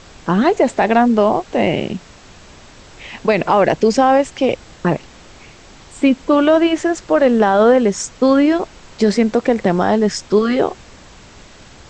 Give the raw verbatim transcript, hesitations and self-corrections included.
Ay, ya está grandote. Bueno, ahora tú sabes que, a ver, si tú lo dices por el lado del estudio, yo siento que el tema del estudio